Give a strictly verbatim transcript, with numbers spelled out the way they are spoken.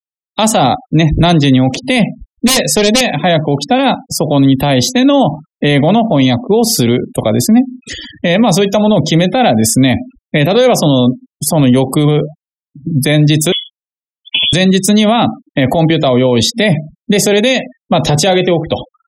朝ね、何時に起きて、で、それで早く起きたら、そこに対しての英語の翻訳をするとかですね。えー、まあそういったものを決めたらですね、えー、例えばその、その翌前日、前日には、えー、コンピューターを用意して、で、それで、まあ立ち上げておくと。